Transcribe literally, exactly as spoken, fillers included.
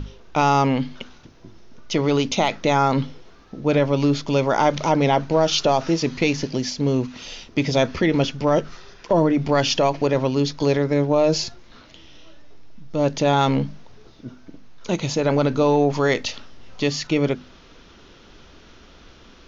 um, to really tack down whatever loose glitter. I, I mean, I brushed off. These are basically smooth because I pretty much br- already brushed off whatever loose glitter there was. But um, like I said, I'm going to go over it, just give it a